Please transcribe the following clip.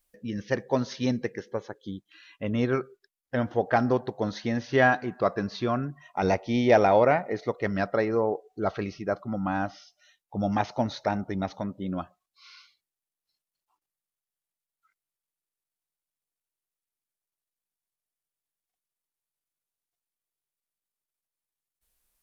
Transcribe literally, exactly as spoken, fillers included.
y en ser consciente que estás aquí, en ir enfocando tu conciencia y tu atención al aquí y a la ahora, es lo que me ha traído la felicidad como más, como más constante y más continua.